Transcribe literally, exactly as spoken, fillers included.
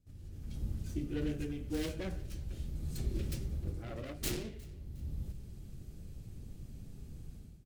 Simplemente mi puerta, pues abro así.